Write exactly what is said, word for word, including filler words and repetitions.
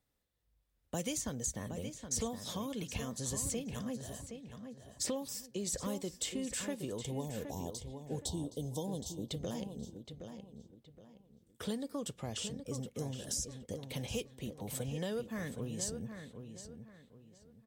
By this understanding, By this understanding sloth hardly sloth counts as a sin either. Sin either. Sloth is sloth either too is trivial either to worry about or too involuntary to blame. Clinical depression Clinical is an illness, illness that can hit people for no apparent reason,